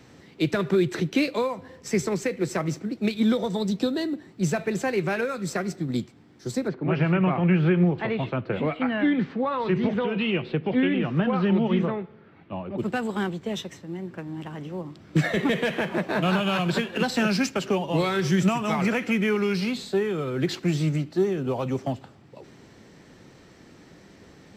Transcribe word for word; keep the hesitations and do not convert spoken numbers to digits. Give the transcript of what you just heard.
est un peu étriqué. Or, c'est censé être le service public, mais ils le revendiquent eux-mêmes. Ils appellent ça les valeurs du service public. Je sais parce que moi, moi j'ai même pas... entendu Zemmour sur Allez, France Inter. Une... une fois en dix ans. C'est pour te dire, c'est pour te dire. Même Zemmour, il va... Non, on ne peut pas vous réinviter à chaque semaine comme à la radio. Hein. non, non, non, non, mais là c'est injuste parce qu'on ouais, injuste, non, mais on dirait que l'idéologie c'est euh, l'exclusivité de Radio France.